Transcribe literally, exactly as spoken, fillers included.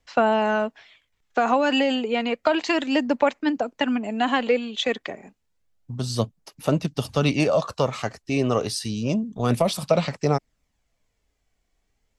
ف فهو لل يعني culture للديبارتمنت اكتر من انها للشركة يعني. بالظبط. فانت بتختاري ايه اكتر حاجتين رئيسيين، وما ينفعش تختاري حاجتين